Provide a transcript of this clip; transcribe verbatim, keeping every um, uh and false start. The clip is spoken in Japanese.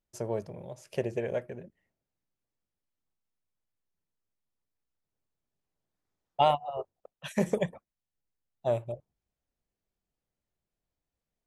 すごいと思います。蹴れてるだけで。ああ、はいはい。